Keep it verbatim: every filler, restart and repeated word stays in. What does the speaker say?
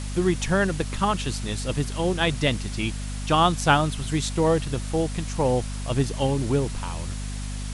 the return of the consciousness of his own identity, John Silence was restored to the full control of his own willpower.